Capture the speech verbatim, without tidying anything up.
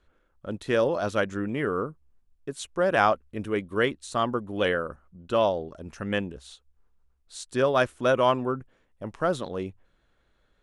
until, as I drew nearer, it spread out into a great somber glare, dull and tremendous. Still I fled onward, and presently